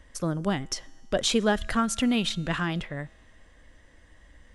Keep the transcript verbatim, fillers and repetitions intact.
Rosalind went, but she left consternation behind her.